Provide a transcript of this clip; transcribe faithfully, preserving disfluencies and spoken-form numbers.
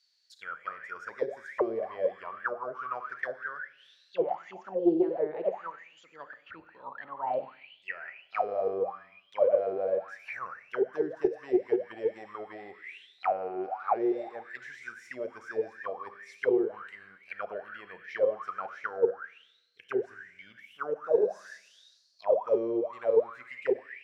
Skinner Plants is. I guess it's probably going to be a younger version of the character. Yes, he's going to be a younger, I guess this will be like a prequel in a way. Yeah. Um, but, uh, there, there's yet to be a good video game movie. Uh, I am interested to see what this is, but with Spielberg making another Indiana Jones, I'm not sure if there's a need for this. Although, you know, if you could get